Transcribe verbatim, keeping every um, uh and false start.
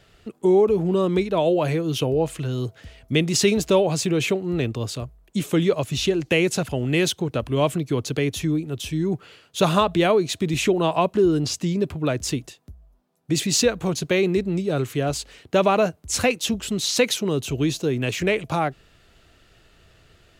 otte hundrede meter over havets overflade. Men de seneste år har situationen ændret sig. Ifølge officielle data fra UNESCO, der blev offentliggjort tilbage i tyve enogtyve, så har bjergeekspeditioner oplevet en stigende popularitet. Hvis vi ser på tilbage i nitten nioghalvfjerds, der var der tre tusind seks hundrede turister i Nationalpark.